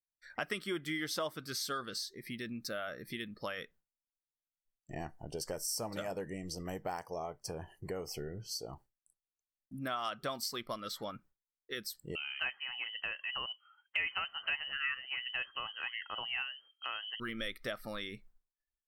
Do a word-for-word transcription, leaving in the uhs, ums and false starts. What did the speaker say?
I think you would do yourself a disservice if you didn't uh, if you didn't play it. Yeah, I've just got so many so. other games in my backlog to go through, so... Nah, don't sleep on this one. It's... Yeah. Remake definitely